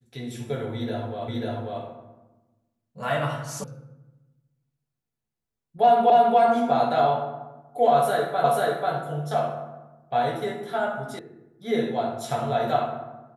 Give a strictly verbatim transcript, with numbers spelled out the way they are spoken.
给你出个容易的好不好？容易的好不好？来吧，弯弯弯一把刀，挂在半在半空照，白天他不见，夜晚常来到。